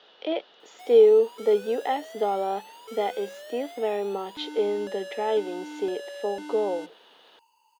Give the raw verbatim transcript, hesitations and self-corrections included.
It's still the U S dollar that is still very much in the driving seat for gold.